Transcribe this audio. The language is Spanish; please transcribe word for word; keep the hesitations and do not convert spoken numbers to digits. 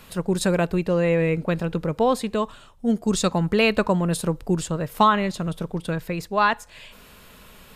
nuestro curso gratuito de Encuentra tu propósito, un curso completo como nuestro curso de Funnels o nuestro curso de Face Ads.